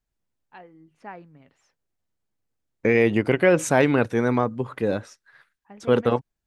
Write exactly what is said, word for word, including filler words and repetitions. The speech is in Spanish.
Alzheimer's. Eh, yo creo que Alzheimer tiene más búsquedas. Sobre Alzheimer's. todo.